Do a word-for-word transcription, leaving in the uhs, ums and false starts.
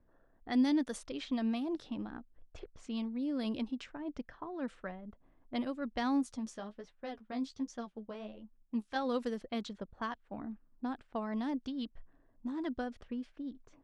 And then at the station a man came up, tipsy and reeling, and he tried to collar Fred, and overbalanced himself as Fred wrenched himself away and fell over the edge of the platform, not far, not deep, not above three feet.